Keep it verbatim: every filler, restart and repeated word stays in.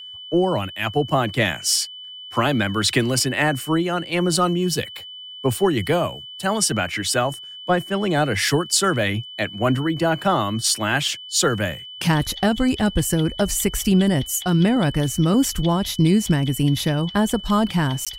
or on Apple Podcasts. Prime members can listen ad-free on Amazon Music. Before you go, tell us about yourself by filling out a short survey at Wondery.com slash survey. Catch every episode of sixty minutes, America's most watched news magazine show, as a podcast.